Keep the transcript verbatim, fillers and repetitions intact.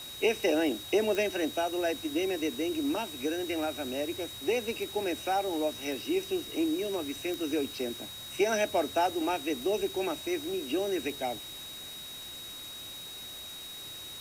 Este ano, hemos enfrentado a epidemia de dengue mais grande em las Américas desde que começaram os registros em mil novecentos e oitenta. Se han reportado mais de doze vírgula seis milhões de casos.